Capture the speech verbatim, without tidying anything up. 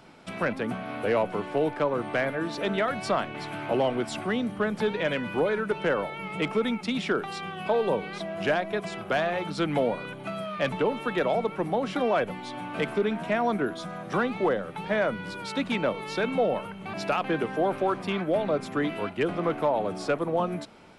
Printing, they offer full-color banners and yard signs, along with screen-printed and embroidered apparel, including t-shirts, polos, jackets, bags, and more. And don't forget all the promotional items, including calendars, drinkware, pens, sticky notes, and more. Stop into four fourteen Walnut Street or give them a call at seven one two